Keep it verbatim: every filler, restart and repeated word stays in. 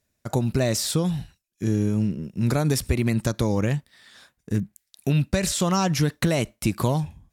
complesso, eh, un, un grande sperimentatore, eh, un personaggio eclettico,